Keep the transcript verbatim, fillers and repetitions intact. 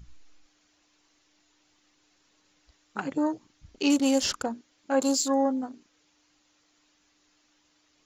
орел и решка аризона